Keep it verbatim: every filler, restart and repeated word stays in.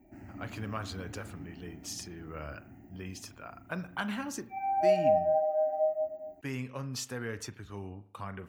I can imagine it definitely leads to uh, leads to that. And and how's it been being unstereotypical kind of